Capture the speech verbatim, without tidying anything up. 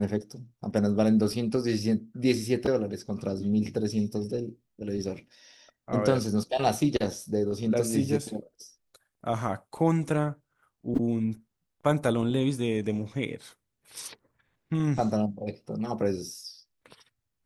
En efecto, apenas valen doscientos diecisiete dólares contra mil trescientos del televisor. A ver, Entonces nos quedan las sillas de las doscientos diecisiete sillas, dólares. ajá, contra un pantalón Levi's de, de mujer. Mm, Pantalón recto. No, pero es